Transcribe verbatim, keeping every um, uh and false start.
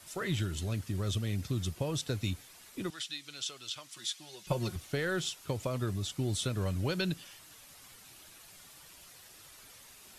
Frazier's lengthy resume includes a post at the University of Minnesota's Humphrey School of Public Affairs, co-founder of the school's Center on Women,